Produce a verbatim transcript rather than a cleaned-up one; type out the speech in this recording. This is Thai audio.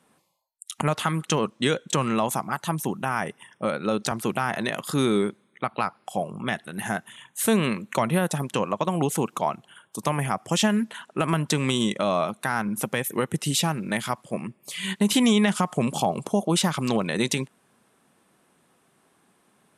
เราทำโจทย์เยอะจนเราสามารถทำสูตรได้เออเราจำสูตรได้อันนี้คือหลักๆของแมทนะฮะซึ่งก่อนที่เราจะทำโจทย์เราก็ต้องรู้สูตรก่อนถูกต้องไหมครับเพราะฉะนั้นแล้วมันจึงมีเอ่อการ space repetition นะครับผมในที่นี้นะครับผมของพวกวิชาคำนวณเนี่ยจริงๆ